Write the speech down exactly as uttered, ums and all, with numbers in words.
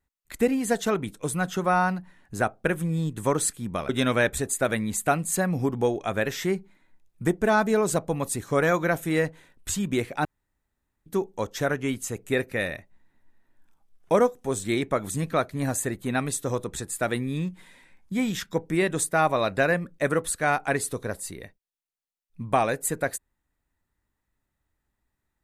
který začal být označován za první dvorský balet. Hodinové představení s tancem, hudbou a verši vyprávělo za pomoci choreografie příběh Anitu o čarodějce Kirké. O rok později pak vznikla kniha s rytinami z tohoto představení, jejíž kopie dostávala darem evropská aristokracie. Balet se tak